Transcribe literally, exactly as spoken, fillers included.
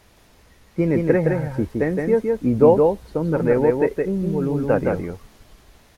Tiene tres asistencias y dos son de rebote involuntario.